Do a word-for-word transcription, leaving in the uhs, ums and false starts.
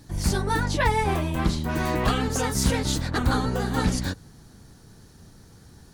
So much rage, arms outstretched, I'm on the hunt.